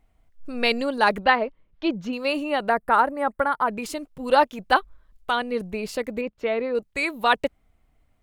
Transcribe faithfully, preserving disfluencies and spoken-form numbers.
ਮੈਨੂੰ ਲੱਗਦਾ ਹੈ ਕੀ ਜਿਵੇਂ ਹੀ ਅਦਾਕਾਰ ਨੇ ਆਪਣਾ ਆਡੀਸ਼ਨ ਪੂਰਾ ਕੀਤਾ, ਤਾਂ ਨਿਰਦੇਸ਼ਕ ਦੇ ਚਿਹਰੇ ਉੱਤੇ ਵੱਟ